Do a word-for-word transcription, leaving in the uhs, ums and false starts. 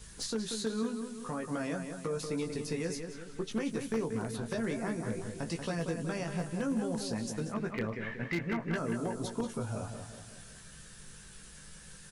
"So soon?" cried Maya, bursting into tears, which made the field mouse very angry and declared that Maya had no more sense than other girls and did not know what was good for her.